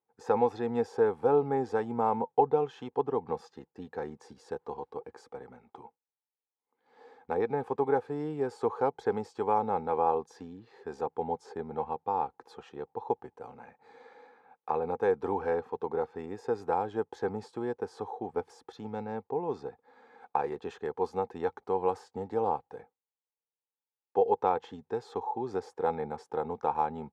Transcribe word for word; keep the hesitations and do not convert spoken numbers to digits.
Samozřejmě se velmi zajímám o další podrobnosti týkající se tohoto experimentu. Na jedné fotografii je socha přemisťována na válcích za pomoci mnoha pák, což je pochopitelné. Ale na té druhé fotografii se zdá, že přemisťujete sochu ve vzpřímené poloze a je těžké poznat, jak to vlastně děláte. Pootáčíte sochu ze strany na stranu taháním